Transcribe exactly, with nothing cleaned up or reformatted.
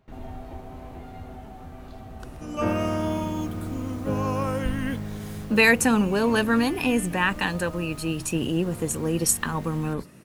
Baritone Will Liverman is back on W G T E with his latest album